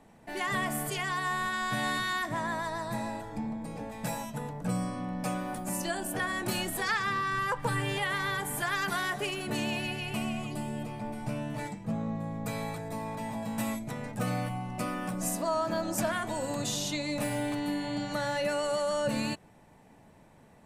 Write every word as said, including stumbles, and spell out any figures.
Счастья, звездами запоя золотыми, звоном зовущим.